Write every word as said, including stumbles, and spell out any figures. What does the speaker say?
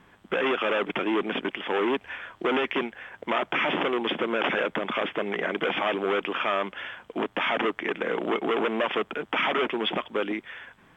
بأي قرار بتغيير نسبة الفوائد، ولكن مع التحسن المستمر حقيقة خاصة يعني بأسعار المواد الخام والتحرك والنفط، التحرك المستقبلي